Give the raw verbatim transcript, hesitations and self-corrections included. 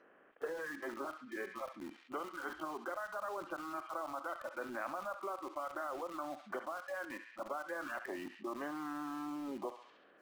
eh exactly exactly don to gara gara wancan nasara ma da kadan ne amma na plato fa da wannan gaba daya ne gaba daya ne aka yi domin